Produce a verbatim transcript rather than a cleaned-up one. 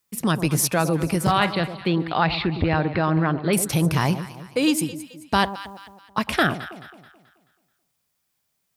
It's my biggest struggle because I just think I should be able to go and run at least ten K. Easy. But I can't.